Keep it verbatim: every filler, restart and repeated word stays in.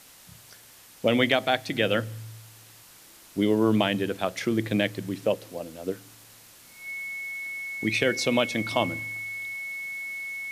When we got back together, we were reminded of how truly connected we felt to one another. We shared so much in common.